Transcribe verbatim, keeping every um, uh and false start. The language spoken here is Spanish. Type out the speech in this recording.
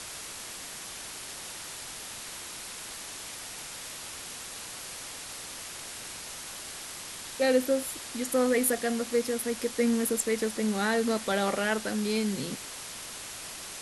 Claro, estás, yo estaba ahí sacando fechas, hay que tengo esas fechas, tengo algo para ahorrar también y